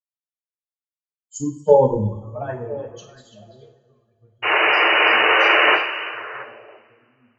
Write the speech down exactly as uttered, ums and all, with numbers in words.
Sul forum avrai accesso